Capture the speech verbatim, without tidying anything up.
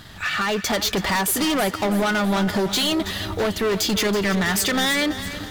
high touch capacity, like a one-on-one coaching or through a teacher leader mastermind,